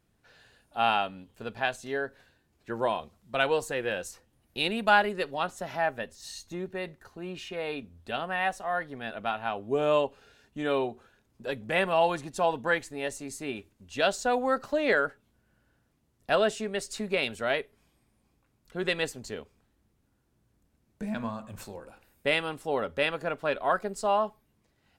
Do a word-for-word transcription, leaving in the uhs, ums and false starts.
um, for the past year, you're wrong. But I will say this. Anybody that wants to have that stupid, cliche, dumbass argument about how, well, you know, like Bama always gets all the breaks in the S E C. Just so we're clear, L S U missed two games, right? Who'd they miss them to? Bama and Florida. Bama and Florida. Bama could have played Arkansas,